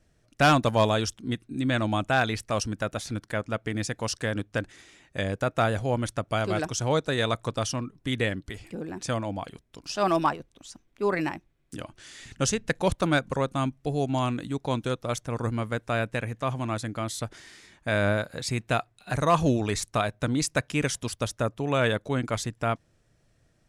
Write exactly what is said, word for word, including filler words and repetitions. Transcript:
Tämä on tavallaan just nimenomaan tämä listaus, mitä tässä nyt käyt läpi, niin se koskee nyt e, tätä ja huomista päivää, että kun se hoitajien lakko taas on pidempi, Kyllä. se on oma juttunsa. Se on oma juttunsa, juuri näin. Joo. No sitten kohta me ruvetaan puhumaan Jukon työtaisteluryhmän vetäjä Terhi Tahvanaisen kanssa e, siitä rahulista, että mistä kirstusta sitä tulee ja kuinka sitä